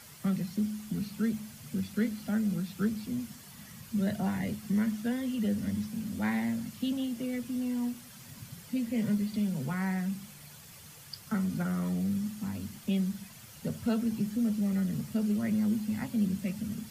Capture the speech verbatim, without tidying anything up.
I'm just restrict, restrict certain restrictions. But, like, my son, he doesn't understand why. Like, he needs therapy now. He can't understand why I'm gone. Like, in the public, it's too much going on in the public right now. We can't, I can't even take him